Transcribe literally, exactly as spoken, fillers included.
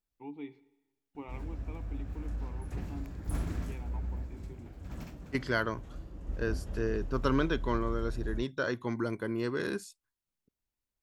Luego se dice, por algo está la película y por algo pesan siquiera, ¿no? Por así decirlo. Sí, claro. Este, totalmente con lo de la Sirenita y con Blancanieves.